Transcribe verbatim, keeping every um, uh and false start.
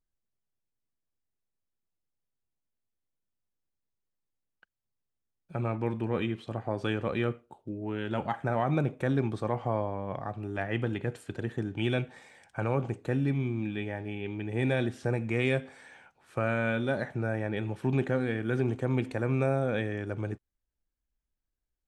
انا برضو رايي بصراحه زي رايك، ولو احنا لو قعدنا نتكلم بصراحه عن اللعيبه اللي جت في تاريخ الميلان هنقعد نتكلم ل- يعني من هنا للسنه الجايه. فلا احنا يعني المفروض نك... لازم نكمل كلامنا آه، لما